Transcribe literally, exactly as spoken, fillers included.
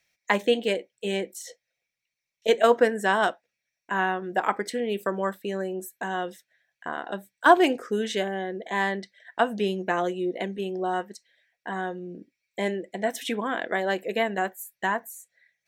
I think it it it opens up um, the opportunity for more feelings of uh, of of inclusion and of being valued and being loved, um, and and that's what you want, right? Like again, that's that's